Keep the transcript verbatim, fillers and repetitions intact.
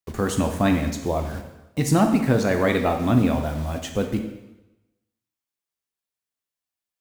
a personal finance blogger. It's not because I write about money all that much, but be